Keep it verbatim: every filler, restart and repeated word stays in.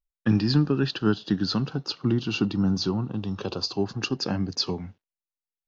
In diesem Bericht wird die gesundheitspolitische Dimension in den Katastrophenschutz einbezogen.